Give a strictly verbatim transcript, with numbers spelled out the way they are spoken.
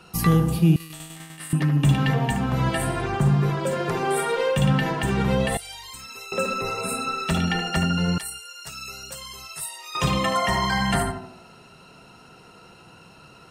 सखी